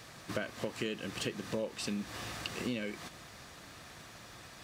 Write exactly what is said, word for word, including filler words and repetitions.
back pocket and protect the box, and you know,